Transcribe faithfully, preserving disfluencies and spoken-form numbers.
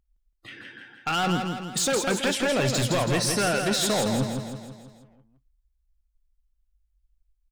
Um, so I've just realised as well, this uh, this song